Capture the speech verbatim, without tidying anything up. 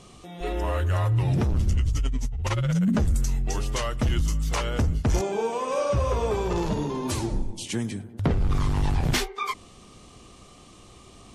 I got the horses in the back, horse stock is attached. Oh, stranger.